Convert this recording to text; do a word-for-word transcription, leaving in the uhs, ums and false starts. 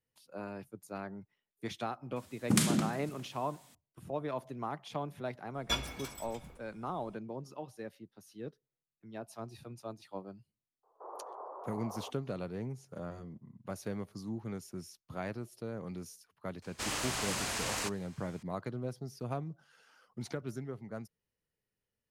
äh, ich würde sagen, wir starten doch direkt mal rein und schauen, bevor wir auf den Markt schauen, vielleicht einmal ganz kurz auf äh, Now, denn bei uns ist auch sehr viel passiert im Jahr zwanzig fünfundzwanzig, Robin. Bei uns, das stimmt allerdings. Ähm, was wir immer versuchen, ist das breiteste und das qualitativ hochwertigste Offering an Private Market Investments zu haben. Und ich glaube, da sind wir auf einem ganz